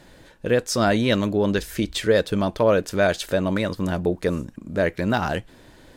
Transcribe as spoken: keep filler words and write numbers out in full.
rätt sån här genomgående featurette hur man tar ett världsfenomen som den här boken verkligen är.